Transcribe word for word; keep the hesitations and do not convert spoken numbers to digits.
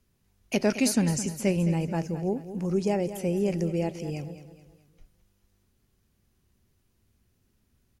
Etorkizunaz hitz egin nahi badugu, burujabetzei heldu behar diegu.